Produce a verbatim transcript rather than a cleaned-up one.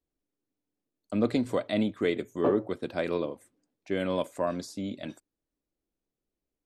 I'm looking for any creative work with the title of Journal of Pharmacy and